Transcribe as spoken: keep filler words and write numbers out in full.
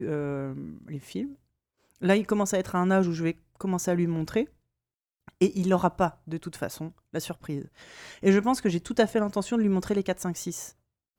euh, les films. Là, il commence à être à un âge où je vais commencer à lui montrer. Et il n'aura pas, de toute façon, la surprise. Et je pense que j'ai tout à fait l'intention de lui montrer les quatre, cinq, six.